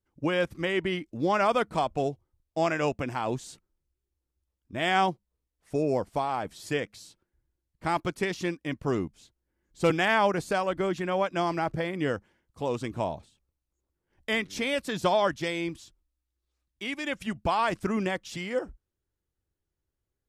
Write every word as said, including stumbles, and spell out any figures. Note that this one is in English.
with maybe one other couple on an open house. Now, four, five, six. Competition improves. So now the seller goes, you know what? No, I'm not paying your closing costs. And chances are, James, even if you buy through next year,